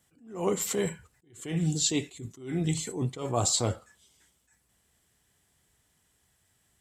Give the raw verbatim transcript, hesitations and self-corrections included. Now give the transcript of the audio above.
Läufe befinden sich gewöhnlich unter Wasser.